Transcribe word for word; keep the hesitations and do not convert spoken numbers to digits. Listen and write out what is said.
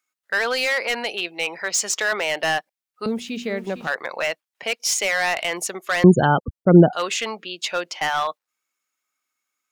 Earlier in the evening, her sister Amanda, whom she shared an apartment with, picked Sarah and some friends up from the Ocean Beach Hotel